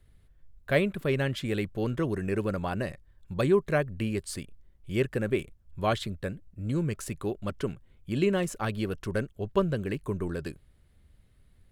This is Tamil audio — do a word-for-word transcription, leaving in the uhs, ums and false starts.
கைண்ட் ஃபைனான்சியலைப் போன்ற ஒரு நிறுவனமான பயோட்ராக் டிஹெச்சி ஏற்கனவே வாஷிங்டன், நியூ மெக்ஸிகோ மற்றும் இல்லினாய்ஸ் ஆகியவற்றுடன் ஒப்பந்தங்களைக் கொண்டுள்ளது.